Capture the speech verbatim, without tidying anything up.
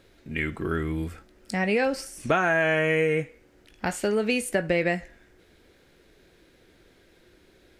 New groove. Adios. Bye. Hasta la vista, baby.